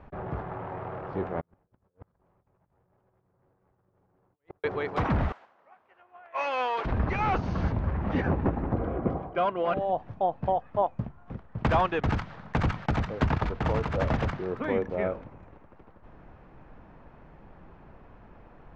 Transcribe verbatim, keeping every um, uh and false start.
See if I... Wait, wait, wait. Oh, yes! Down one. Oh, oh, oh, oh. Downed him. Report that. If you report that.